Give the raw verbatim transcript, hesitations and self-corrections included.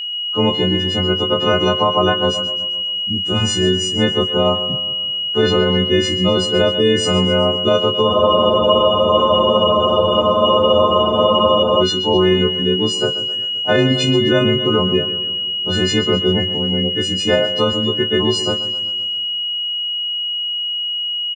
como quien dice, siempre toca traer la papa a la casa. Entonces me toca, pues obviamente decir, no, espérate, eso no me va a dar plata, todo eso pobre lo que le gusta. Hay un dicho muy grande en Colombia, no sé si de pronto es muy común que si, si tú haces lo que te gusta,